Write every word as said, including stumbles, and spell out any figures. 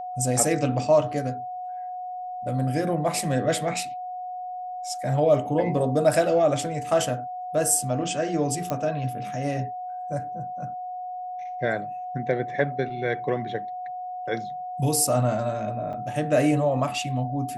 زي سيد البحار كده. ده من غيره المحشي ما يبقاش محشي. بس كان هو الكرنب أيوة. ربنا خلقه علشان يتحشى، بس ملوش أي وظيفة تانية في الحياة. فعلا انت بتحب الكرنب شكلك عزه. بص، أنا أنا أنا بحب أي نوع محشي موجود